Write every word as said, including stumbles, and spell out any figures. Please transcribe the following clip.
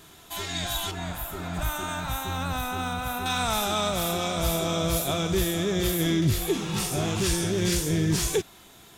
عليك عليك